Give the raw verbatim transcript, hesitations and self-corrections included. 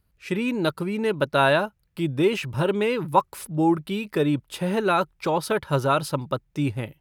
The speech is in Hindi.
श्री नक़वी ने बताया कि देश भर में वक़्फ़ बोर्ड की करीब छः लाख चौसठ हज़ार संपत्ति हैं।